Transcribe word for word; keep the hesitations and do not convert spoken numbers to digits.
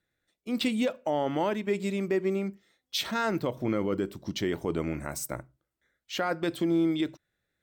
اینکه یه آماری بگیریم ببینیم چند تا خانواده تو کوچه خودمون هستن. شاید بتونیم یه